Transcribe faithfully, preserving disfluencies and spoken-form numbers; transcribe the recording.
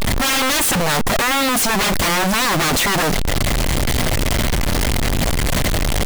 Now I must admit that I honestly worked all over while treating